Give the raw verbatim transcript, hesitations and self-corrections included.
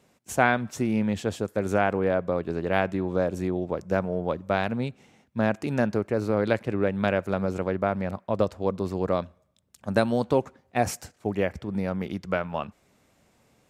számcím, és esetleg zárójelben, hogy ez egy rádióverzió, vagy demo, vagy bármi, mert innentől kezdve, hogy lekerül egy merevlemezre, vagy bármilyen adathordozóra a demótok, ezt fogják tudni, ami itt benn van.